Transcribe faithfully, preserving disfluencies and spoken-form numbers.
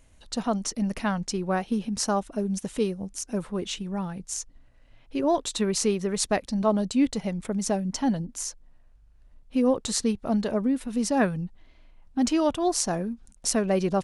to hunt in the county where he himself owns the fields over which he rides. He ought to receive the respect and honour due to him from his own tenants. He ought to sleep under a roof of his own, and he ought also, so Lady Lovelace